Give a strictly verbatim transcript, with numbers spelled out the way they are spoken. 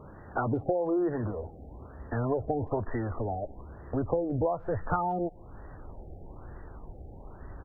uh, before we even do. And we're thankful to you for that. We pray you bless this time.